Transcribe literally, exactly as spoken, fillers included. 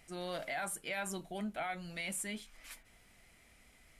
So erst eher so grundlagenmäßig.